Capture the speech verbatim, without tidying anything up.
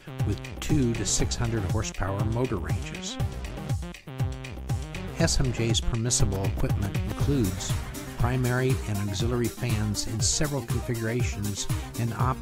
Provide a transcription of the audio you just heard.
with two to six hundred horsepower motor ranges. S M J's permissible equipment includes primary and auxiliary fans in several configurations and options